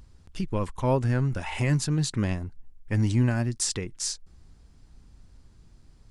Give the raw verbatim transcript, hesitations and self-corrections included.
People have called him the handsomest man in the United States.